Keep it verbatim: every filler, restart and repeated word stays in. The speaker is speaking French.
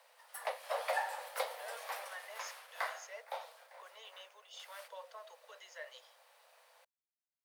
L'œuvre romanesque de Vézette connaît une évolution importante au cours des années.